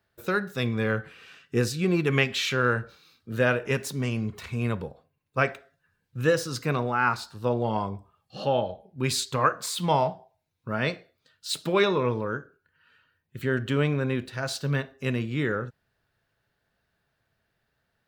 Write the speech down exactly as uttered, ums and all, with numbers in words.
Third thing there is you need to make sure that it's maintainable. Like this is going to last the long haul. We start small, right? Spoiler alert, if you're doing the New Testament in a year,